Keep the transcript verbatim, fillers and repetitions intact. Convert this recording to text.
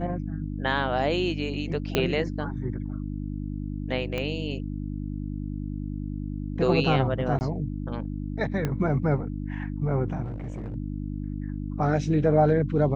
ना भाई, ये ये तो खेल है इसका। नहीं नहीं, दो देखो ही बता है रहा हूँ हमारे बता रहा पास। हूँ हाँ। मैं मैं मैं बता रहा हूँ कैसे करूँ। पांच लीटर वाले में पूरा